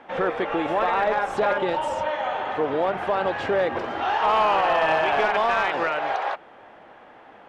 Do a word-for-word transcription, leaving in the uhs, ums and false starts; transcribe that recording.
Perfectly five seconds for one final trick. Oh, we got a nine run.